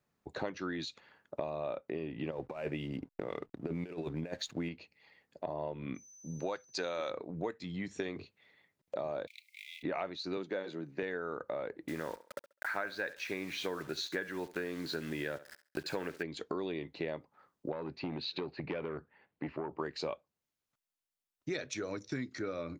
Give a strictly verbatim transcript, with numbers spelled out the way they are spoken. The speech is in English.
countries, uh, you know, by the uh, the middle of next week. Um, what uh, what do you think? Uh, yeah, obviously those guys are there. Uh, you know, how does that change sort of the schedule of things and the uh, the tone of things early in camp while the team is still together before it breaks up? Yeah, Joe, I think uh,